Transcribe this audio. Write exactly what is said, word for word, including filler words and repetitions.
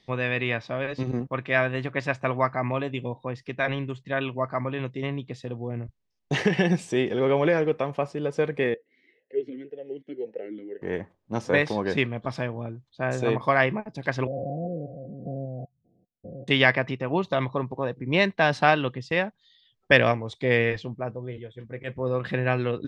como debería, ¿sabes? Ujú. Porque de hecho que sea hasta el guacamole, digo, ojo, es que tan industrial el guacamole no tiene ni que ser bueno. Sí, el guacamole es algo tan fácil de hacer que, que usualmente no me gusta comprarlo porque, no sé, es ¿Ves? como que, Sí, me pasa igual. O sea, a lo sí, mejor ahí machacas el sí, ya que a ti te gusta, a lo mejor un poco de pimienta, sal, lo que sea, pero vamos, que es un plato que yo siempre que puedo en general lo